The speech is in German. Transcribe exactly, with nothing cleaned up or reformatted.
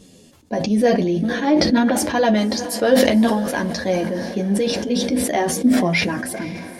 Bei dieser Gelegenheit nahm das Parlament zwölf Änderungsanträge hinsichtlich des ersten Vorschlags an.